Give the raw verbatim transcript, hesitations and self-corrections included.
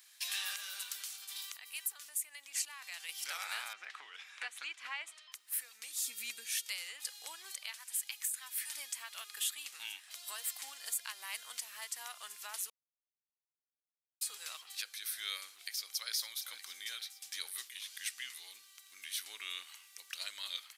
Da geht's so ein bisschen in die Schlagerrichtung, ja, ne? Ja, sehr cool. Das Lied heißt Für mich wie bestellt und er hat es extra für den Tatort geschrieben. Hm. Rolf Kuhn ist Alleinunterhalter und war so zu hören. Ich habe hierfür extra zwei Songs komponiert, die auch wirklich gespielt wurden. Und ich wurde, glaube ich, dreimal